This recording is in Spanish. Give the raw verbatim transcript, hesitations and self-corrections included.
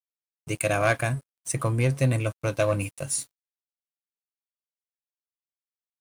de Caravaca se convierten en los protagonistas.